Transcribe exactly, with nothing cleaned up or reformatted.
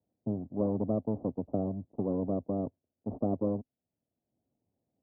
worried about this, like the time to worry about that, the stop rate?